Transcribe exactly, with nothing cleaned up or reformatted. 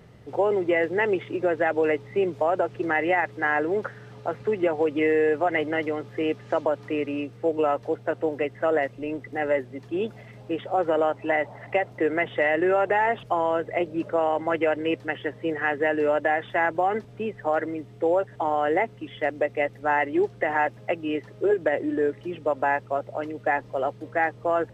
Ugye ez nem is igazából egy színpad, aki már járt nálunk, az tudja, hogy van egy nagyon szép szabadtéri foglalkoztatónk, egy Szaletlink, nevezzük így, és az alatt lesz kettő mese előadás, az egyik a Magyar Népmese Színház előadásában. tíz harminctól a legkisebbeket várjuk, tehát egész ölbeülő kisbabákat, anyukákkal, apukákkal,